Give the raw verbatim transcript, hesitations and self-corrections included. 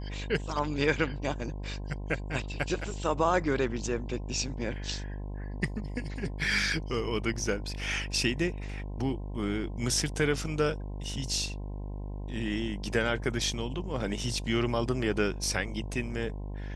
Sanmıyorum yani. Açıkçası sabaha görebileceğimi pek düşünmüyorum. O, o da güzelmiş. Şeyde bu e, Mısır tarafında hiç e, giden arkadaşın oldu mu? Hani hiçbir yorum aldın mı ya da sen gittin mi?